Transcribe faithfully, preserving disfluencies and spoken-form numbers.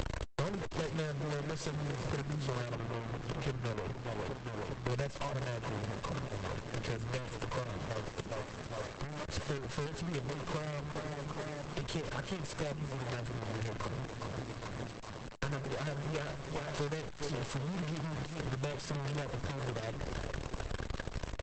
The only black man who ain't listening to the news around the world is Kim Miller. But that's automatically a crime, because that's the crime. For, for it to be a big crime, it can't, I can't stab you in the back of the head crime. I have, I have, yeah, yeah, for that, so for you to get me in the back, someone you have to prove that.